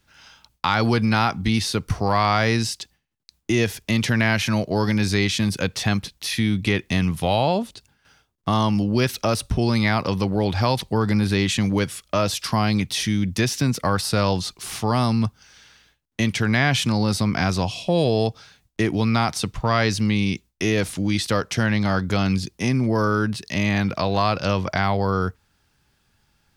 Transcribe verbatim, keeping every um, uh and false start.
I would not be surprised if international organizations attempt to get involved um, with us pulling out of the World Health Organization, with us trying to distance ourselves from internationalism as a whole. It will not surprise me if we start turning our guns inwards and a lot of our